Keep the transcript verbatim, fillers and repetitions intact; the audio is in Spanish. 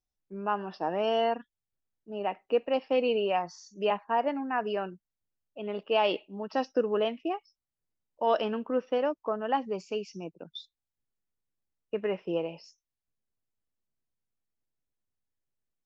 Vamos a ver. Mira, ¿qué preferirías? ¿Viajar en un avión en el que hay muchas turbulencias o en un crucero con olas de seis metros? ¿Qué prefieres?